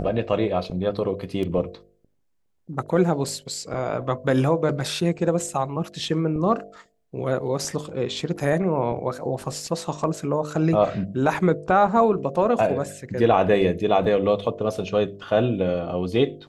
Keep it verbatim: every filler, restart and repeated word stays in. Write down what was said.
بأني طريقة عشان ليها طرق كتير برضو. باكلها. بص بص آه، ب- اللي هو بمشيها كده بس على النار تشم النار، و- واسلخ قشرتها يعني، و- و- وافصصها خالص، اللي هو اخلي اه اللحم بتاعها والبطارخ آه، وبس دي كده. العادية، دي العادية اللي هو تحط مثلا شوية خل آه، أو زيت